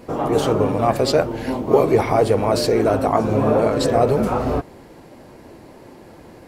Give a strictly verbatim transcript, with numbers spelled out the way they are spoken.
في صلب المنافسة وبحاجة ماسة إلى دعمهم وإسنادهم.